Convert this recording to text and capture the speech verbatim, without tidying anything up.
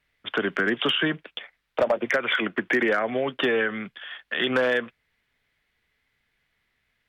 δεύτερη περίπτωση. Πραγματικά τα συλληπιτήριά μου και είναι